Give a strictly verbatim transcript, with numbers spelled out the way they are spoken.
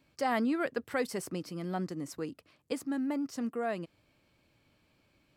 Dan, you were at the protest meeting in London this week. Is momentum growing?